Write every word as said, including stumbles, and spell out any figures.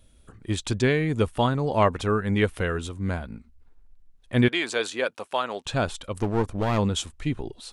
is today the final arbiter in the affairs of men, and it is as yet the final test of the worthwhileness of peoples.